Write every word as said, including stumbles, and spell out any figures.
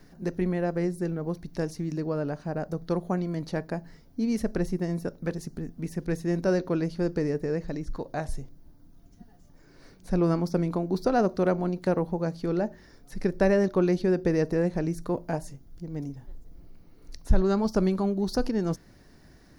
de primera vez del nuevo Hospital Civil de Guadalajara, doctor Juan I. Menchaca, y vicepresidenta, vicepresidenta del Colegio de Pediatría de Jalisco, A C E. Saludamos también con gusto a la doctora Mónica Rojo Gagiola, secretaria del Colegio de Pediatría de Jalisco, A C E. Bienvenida. Saludamos también con gusto a quienes nos